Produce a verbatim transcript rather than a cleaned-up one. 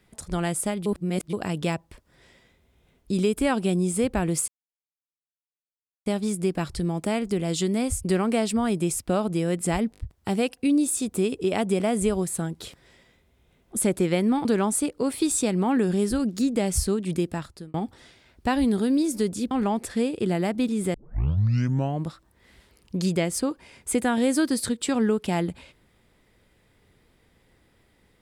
dans la salle du métro à Gap. Il était organisé par le service départemental de la jeunesse, de l'engagement et des sports des Hautes-Alpes avec Unicité et Adela zéro cinq. Cet événement de lancer officiellement le réseau Guidasso du département par une remise de diplôme, l'entrée et la labellisation des membres. Guidasso, c'est un réseau de structures locales